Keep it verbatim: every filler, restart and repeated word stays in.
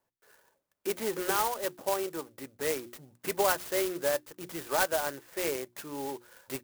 It is now a point of debate. People are saying that it is rather unfair to